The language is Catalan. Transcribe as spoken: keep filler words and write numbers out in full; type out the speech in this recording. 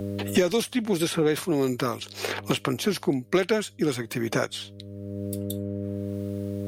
Hi ha dos tipus de serveis fonamentals: les pensions completes i les activitats.